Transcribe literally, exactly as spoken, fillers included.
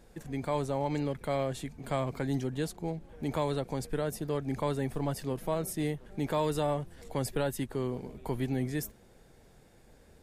Din cauza oamenilor ca și ca Călin Georgescu, din cauza conspirațiilor, din cauza informațiilor false, din cauza conspirației că COVID nu există.